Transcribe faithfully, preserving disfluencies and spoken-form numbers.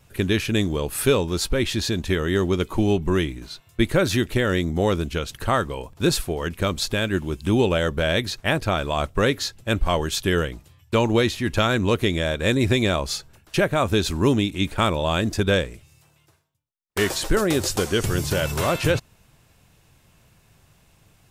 Conditioning will fill the spacious interior with a cool breeze. Because you're carrying more than just cargo, this Ford comes standard with dual airbags, anti-lock brakes, and power steering. Don't waste your time looking at anything else. Check out this roomy Econoline today. Experience the difference at Rochester.